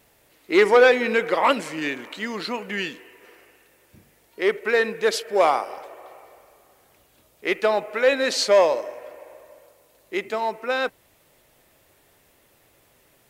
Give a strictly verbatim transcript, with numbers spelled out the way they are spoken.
Et voilà une grande ville qui aujourd'hui est pleine d'espoir, est en plein essor, est en plein